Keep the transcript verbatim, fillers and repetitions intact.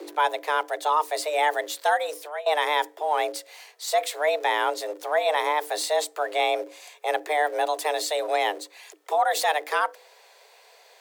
By the conference office, he averaged thirty-three and a half points, six rebounds, and three and a half assists per game in a pair of Middle Tennessee wins. Porter set a comp